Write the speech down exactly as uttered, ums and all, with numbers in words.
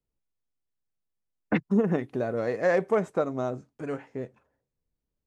Claro, ahí, ahí puede estar más, pero es que